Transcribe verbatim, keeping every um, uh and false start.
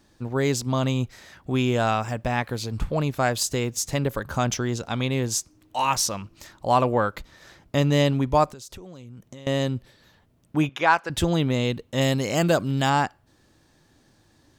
raised money. We uh, had backers in twenty-five states, ten different countries. I mean, it was awesome. A lot of work. And then we bought this tooling, and we got the tooling made, and it ended up not